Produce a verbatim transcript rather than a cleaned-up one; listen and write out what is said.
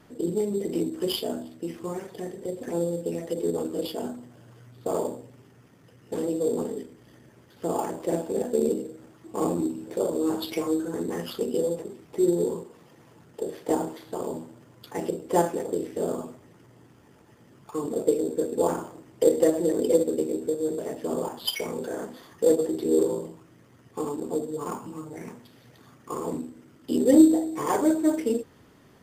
Even to do push-ups. Before I started this, I only think I could do one push-up. So, not even one. So I definitely um, feel a lot stronger. I'm actually able to do the stuff. So I could definitely feel um, a big improvement. Wow, it definitely is a big improvement, but I feel a lot stronger. I'm able to do um, a lot more reps. Um, even the average for people